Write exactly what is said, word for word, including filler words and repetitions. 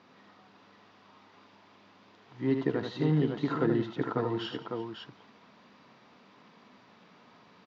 Ветер осенний тихо листья колышет.